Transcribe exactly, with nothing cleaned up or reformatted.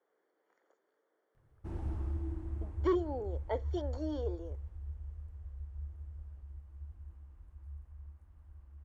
Дынни, офигели!